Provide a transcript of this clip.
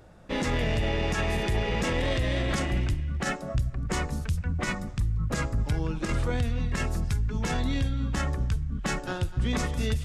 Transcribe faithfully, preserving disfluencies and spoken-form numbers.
Old friends, when you have drifted